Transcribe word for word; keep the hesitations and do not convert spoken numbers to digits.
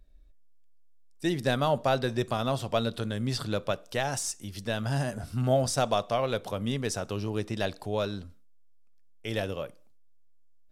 T'sais, évidemment, on parle de dépendance, on parle d'autonomie sur le podcast. Évidemment, mon saboteur, le premier, bien, ça a toujours été l'alcool et la drogue.